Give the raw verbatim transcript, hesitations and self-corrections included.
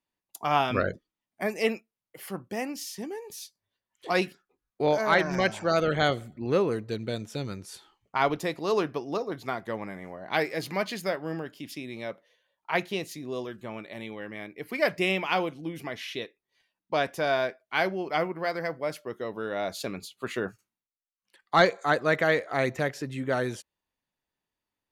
Um, right. And, and for Ben Simmons, like, well, uh, I'd much rather have Lillard than Ben Simmons. I would take Lillard, but Lillard's not going anywhere. I, as much as that rumor keeps heating up, I can't see Lillard going anywhere, man. If we got Dame, I would lose my shit. But uh, I will. I would rather have Westbrook over uh, Simmons for sure. I, I like I, I texted you guys